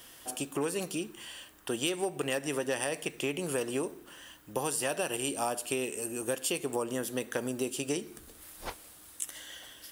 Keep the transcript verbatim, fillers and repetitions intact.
की क्लोजिंग की तो ये वो बुनियादी वजह है कि ट्रेडिंग वैल्यू बहुत ज़्यादा रही। आज के अगरचे के वॉल्यूम्स में कमी देखी गई।